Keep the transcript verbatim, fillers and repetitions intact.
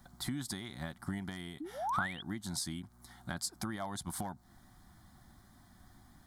Tuesday at Green Bay Hyatt Regency. That's three hours before